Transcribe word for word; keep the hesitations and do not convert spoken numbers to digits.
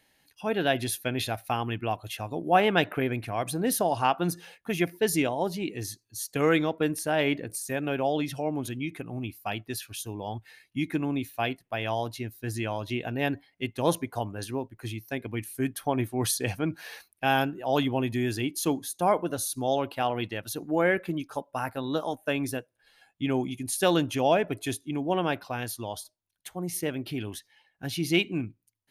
How did I just finish that family block of chocolate? Why am I craving carbs? And this all happens because your physiology is stirring up inside. It's sending out all these hormones, and you can only fight this for so long. You can only fight biology and physiology. And then it does become miserable because you think about food twenty-four seven and all you want to do is eat. So start with a smaller calorie deficit. Where can you cut back on little things that, you know, you can still enjoy, but just, you know, one of my clients lost twenty-seven kilos and she's eating